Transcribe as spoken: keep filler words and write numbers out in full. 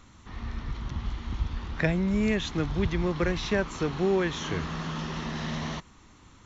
конечно будем обращаться больше